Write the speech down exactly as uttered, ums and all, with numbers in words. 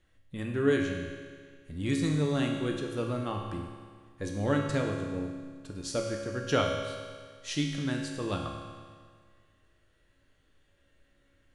in derision, and using the language of the Lenape as more intelligible to the subject of her jugs, she commenced aloud.